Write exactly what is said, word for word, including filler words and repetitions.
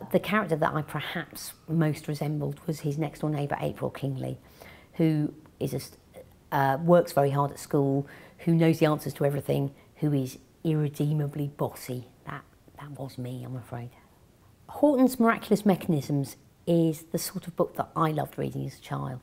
The character that I perhaps most resembled was his next door neighbour, April Kingley, who is a, uh, works very hard at school, who knows the answers to everything, who is irredeemably bossy. That, that was me, I'm afraid. Horton's Miraculous Mechanisms is the sort of book that I loved reading as a child.